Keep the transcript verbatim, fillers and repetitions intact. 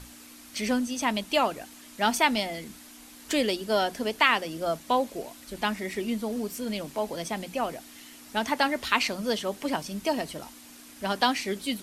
直升机下面吊着，然后下面坠了一个特别大的一个包裹，就当时是运送物资的那种包裹在下面吊着，然后他当时爬绳子的时候不小心掉下去了，然后当时剧组